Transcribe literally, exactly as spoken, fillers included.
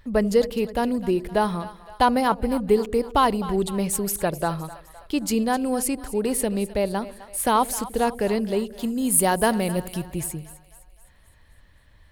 ਬੰਜਰ ਖੇਤਾਂ ਨੂੰ ਦੇਖਦਾ ਹਾਂ ਤਾਂ ਮੈਂ ਆਪਣੇ ਦਿਲ 'ਤੇ ਭਾਰੀ ਬੋਝ ਮਹਿਸੂਸ ਕਰਦਾ ਹਾਂ ਕਿ ਜਿਨ੍ਹਾਂ ਨੂੰ ਅਸੀਂ ਥੋੜ੍ਹੇ ਸਮੇਂ ਪਹਿਲਾਂ ਸਾਫ਼ ਸੁਥਰਾ ਕਰਨ ਲਈ ਕਿੰਨੀ ਜ਼ਿਆਦਾ ਮਿਹਨਤ ਕੀਤੀ ਸੀ।